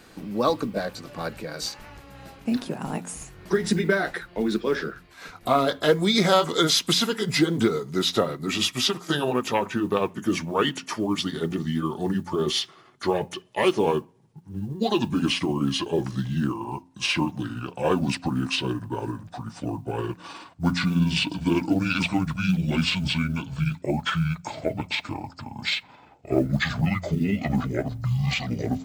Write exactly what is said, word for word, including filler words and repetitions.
Welcome back to the podcast. Thank you, Alex. Great to be back. Always a pleasure. Uh, and we have a specific agenda this time. There's a specific thing I want to talk to you about because right towards the end of the year, Oni Press dropped, I thought, one of the biggest stories of the year. Certainly, I was pretty excited about it and pretty floored by it, which is that Oni is going to be licensing the Archie comics characters, uh, which is really cool, and there's a lot of news and a lot of